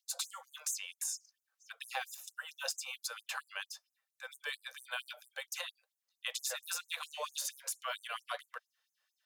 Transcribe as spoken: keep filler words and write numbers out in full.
two one seeds, but they have three less teams in the tournament than the Big, than the, the Big Ten. It just it doesn't make a whole lot of sense, but, you know, like,